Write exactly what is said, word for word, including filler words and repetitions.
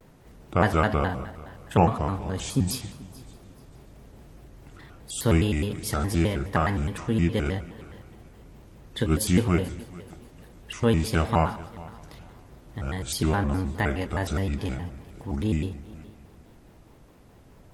大家的状况和心情。所以想借着大年初一的这个机会说一些话，呃，希望能带给大家一点鼓励。